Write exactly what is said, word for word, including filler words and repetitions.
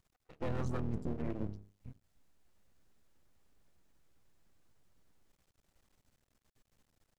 En azından bitirmeyelim.